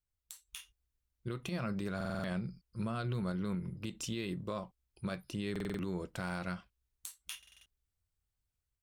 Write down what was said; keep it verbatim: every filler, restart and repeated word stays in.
Lutino dyela angwen ma alum alum gitye i bok ma tye blue otara.